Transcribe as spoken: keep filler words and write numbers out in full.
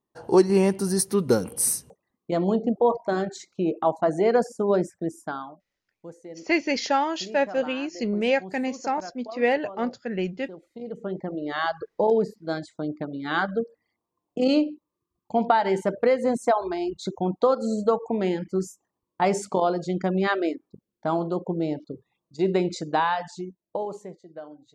orienta os estudantes. E é muito importante que, ao fazer a sua inscrição, ces échanges favorisent une meilleure connaissance mutuelle entre les deux. Seu filho foi encaminhado ou o estudante foi encaminhado e compareça presencialmente com todos os documentos à escola de encaminhamento. Então, o documento de identidade ou certidão de